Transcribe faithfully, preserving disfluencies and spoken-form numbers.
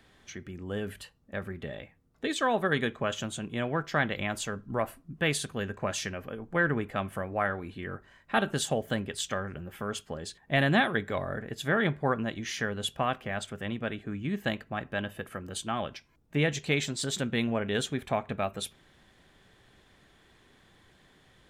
should be lived every day? These are all very good questions, and you know we're trying to answer rough, basically the question of where do we come from, why are we here, how did this whole thing get started in the first place? And in that regard, it's very important that you share this podcast with anybody who you think might benefit from this knowledge. The education system being what it is, we've talked about this